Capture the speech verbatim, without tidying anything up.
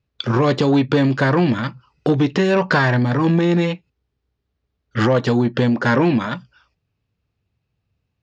Roco wi pem Karuma obitero kare marom mene? Roco wi pem Karuma